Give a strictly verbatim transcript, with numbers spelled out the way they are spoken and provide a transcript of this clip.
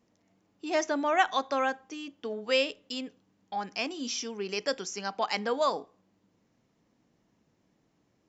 he has the moral authority to weigh in on any issue related to Singapore and the world